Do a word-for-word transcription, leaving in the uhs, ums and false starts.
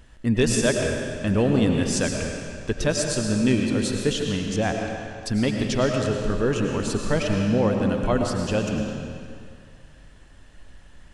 In this sector, and only in this sector, the tests of the news are sufficiently exact to make the charges of perversion or suppression more than a partisan judgment.